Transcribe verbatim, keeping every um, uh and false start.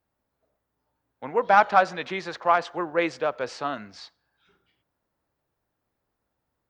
When we're baptized into Jesus Christ, we're raised up as sons.